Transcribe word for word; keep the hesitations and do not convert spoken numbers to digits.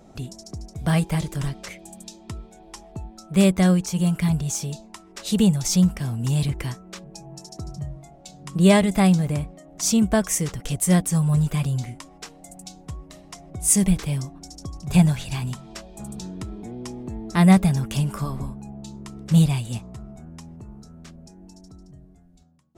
理バイタルトラック。データを一元管理し、日々の進化を見える化。リアルタイムで心拍数と血圧をモニタリング。すべてを手のひらに。あなたの健康を未来へ。